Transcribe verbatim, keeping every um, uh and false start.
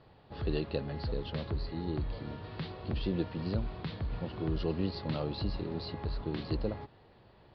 Frédéric Calmex qui chante aussi et qui, qui me suivent depuis dix ans. Je pense qu'aujourd'hui, si on a réussi, c'est aussi parce qu'ils étaient là.